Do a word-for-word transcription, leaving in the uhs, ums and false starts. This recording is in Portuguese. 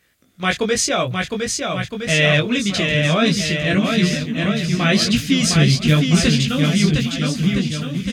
mais comercial, mais comercial, mais comercial. É, o Limite Entre Nós era um filme mais difícil, que muita gente não viu, muita gente não viu.